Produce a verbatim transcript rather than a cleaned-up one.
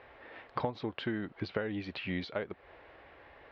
Console two is very easy to use out the